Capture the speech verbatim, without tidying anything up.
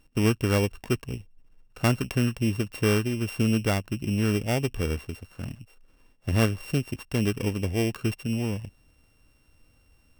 the work developed quickly. Confraternities of charity were soon adopted in nearly all the parishes of France, and have since extended over the whole Christian world.